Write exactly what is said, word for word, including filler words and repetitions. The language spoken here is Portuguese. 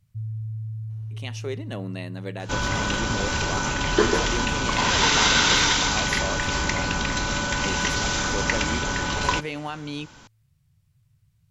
Quem achou ele não, né? Na verdade, eu achei ele morto lá. Eu sabia quem era, ele tava no hospital, só, ele tava no corpo ali. E aí vem um amigo